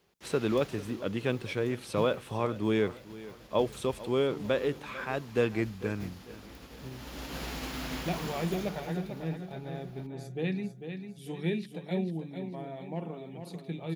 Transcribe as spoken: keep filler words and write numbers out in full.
لسه دلوقتي دي اديك انت شايف سواء في هاردوير او في سوفت وير بقت حاده جدا. لا وعايز اقول لك على حاجه كمان، انا بالنسبه لي ذهلت اول ما مره لما مسكت الاي